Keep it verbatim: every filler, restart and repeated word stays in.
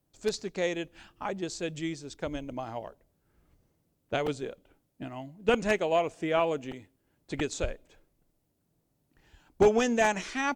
sophisticated. I just said, Jesus, come into my heart. That was it. You know, it doesn't take a lot of theology to get saved. But when that happens,